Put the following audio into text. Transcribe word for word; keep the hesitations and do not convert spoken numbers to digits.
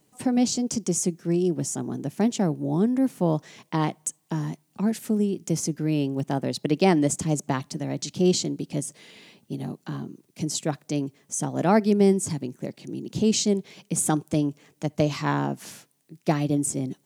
permission to disagree with someone. The French are wonderful at uh, artfully disagreeing with others. But again, this ties back to their education because, you know, um, constructing solid arguments, having clear communication is something that they have guidance in